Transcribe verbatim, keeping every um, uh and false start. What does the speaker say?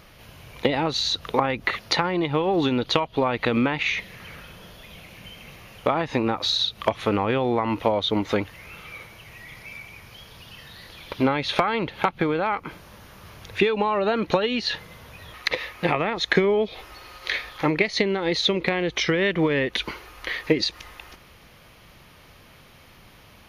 it has like tiny holes in the top like a mesh. But I think that's off an oil lamp or something. Nice find, happy with that. A few more of them please. Now that's cool. I'm guessing that is some kind of trade weight. It's